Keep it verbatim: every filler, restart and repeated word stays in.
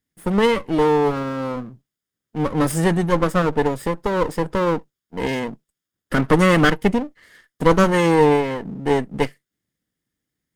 Fumé lo... No, no sé si a ti te ha pasado, pero cierto, cierto eh, campaña de marketing trata de, de, de